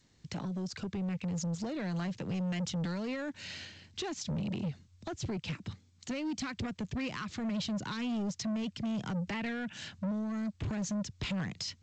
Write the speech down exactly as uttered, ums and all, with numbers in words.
to all those coping mechanisms later in life that we mentioned earlier. Just maybe. Let's recap. Today we talked about the three affirmations I use to make me a better, more present parent.